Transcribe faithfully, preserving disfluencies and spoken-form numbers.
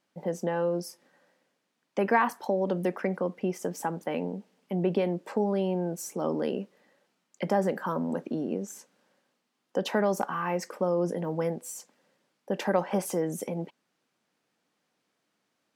in his nose. They grasp hold of the crinkled piece of something and begin pulling slowly. It doesn't come with ease. The turtle's eyes close in a wince. The turtle hisses in pain.